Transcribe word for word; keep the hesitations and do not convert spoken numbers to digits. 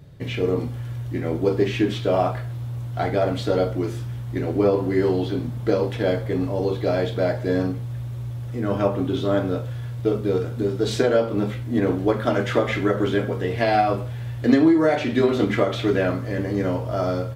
and showed them, you know, what they should stock. I got them set up with, you know, Weld Wheels and Beltec and all those guys back then. You know, helped them design the the, the the the setup and the, you know, what kind of truck should represent what they have. And then we were actually doing some trucks for them, and you know, uh,